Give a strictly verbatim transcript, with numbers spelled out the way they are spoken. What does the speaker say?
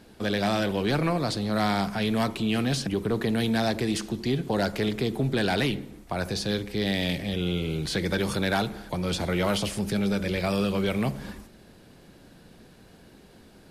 Delegada del Gobierno, la señora Ainhoa Quiñones, yo creo que no hay nada que discutir por aquel que cumple la ley. Parece ser que el secretario general, cuando desarrollaba esas funciones de delegado de Gobierno,